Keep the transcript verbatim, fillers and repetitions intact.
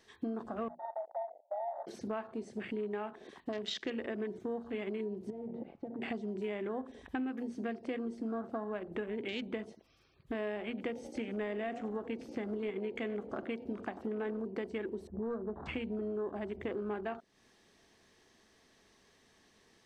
نقعوا الصباح كيصبح لينا بشكل منفوخ، يعني متزايد حتى في الحجم ديالو. اما بالنسبه للترمس المور فهو عنده عده عده استعمالات. هو كيتستعمل يعني كيتنقع في الماء لمده ديال اسبوع باش تحيد منه هذيك المذاق.